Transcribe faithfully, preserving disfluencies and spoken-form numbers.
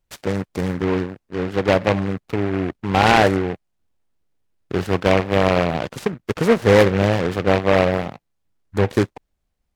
Super Nintendo, eu, eu jogava muito Mario, eu jogava. É que eu sou, é que eu sou velho, né? Eu jogava Donkey